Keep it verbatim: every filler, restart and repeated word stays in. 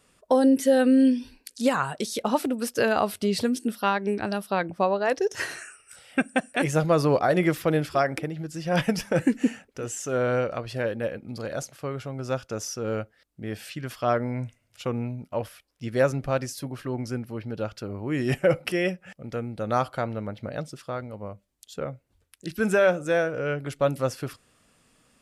Und ähm, ja, ich hoffe, du bist äh, auf die schlimmsten Fragen aller Fragen vorbereitet. Ich sag mal so, einige von den Fragen kenne ich mit Sicherheit. Das äh, habe ich ja in, der, in unserer ersten Folge schon gesagt, dass äh, mir viele Fragen schon auf diversen Partys zugeflogen sind, wo ich mir dachte, hui, okay. Und dann danach kamen dann manchmal ernste Fragen, aber tja, ich bin sehr, sehr äh, gespannt, was für